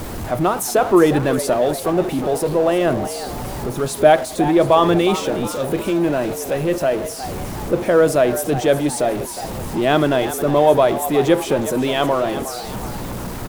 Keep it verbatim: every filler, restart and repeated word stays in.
have not separated themselves from the peoples of the lands, with respect to the abominations of the Canaanites, the Hittites, the Perizzites, the Jebusites, the Ammonites, the Moabites, the Egyptians, and the Amorites.